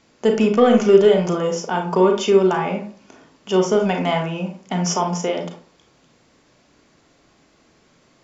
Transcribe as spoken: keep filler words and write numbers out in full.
The people included in the list are Goh Chiew Lye, Joseph McNally, and Som Said.